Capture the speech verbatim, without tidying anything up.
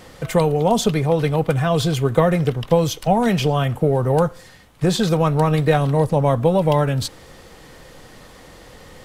Metro will also be holding open houses regarding the proposed Orange Line corridor. This is the one running down North Lamar Boulevard and